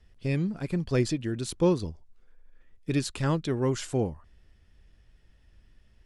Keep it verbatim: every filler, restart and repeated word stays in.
Him I can place at your disposal. It is Count de Rochefort.